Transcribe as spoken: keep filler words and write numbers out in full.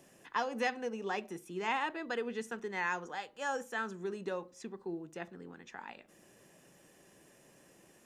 I would definitely like to see that happen, but it was just something that I was like, yo, this sounds really dope, super cool, definitely want to try it.